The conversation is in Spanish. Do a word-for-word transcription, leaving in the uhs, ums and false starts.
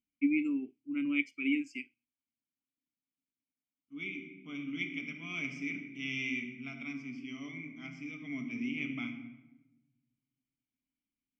vivido una nueva experiencia. Luis, pues Luis, ¿qué te puedo decir? Eh, la transición ha sido, como te dije, va.